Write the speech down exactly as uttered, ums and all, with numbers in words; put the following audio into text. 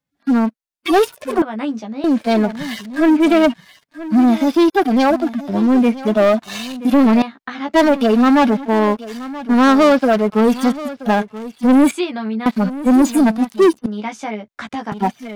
あの、大したことはないんじゃないみたいな感じで、優しい人がね、多かったと思うんですけど、でもね、改めて今までこう、生放送でご一緒した エムシー の皆さん、エムシー の立ち位置にいらっしゃる方々、